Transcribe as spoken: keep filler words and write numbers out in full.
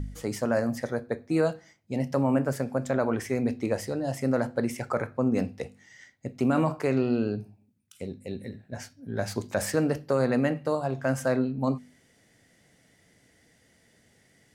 Se hizo la denuncia respectiva y en estos momentos se encuentra la Policía de Investigaciones haciendo las pericias correspondientes. Estimamos que el, el, el, el, la, la sustracción de estos elementos alcanza el monto